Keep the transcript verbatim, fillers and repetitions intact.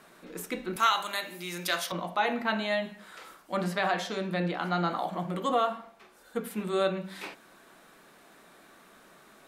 Es gibt ein paar Abonnenten, die sind ja schon auf beiden Kanälen. Und es wäre halt schön, wenn die anderen dann auch noch mit rüber hüpfen würden.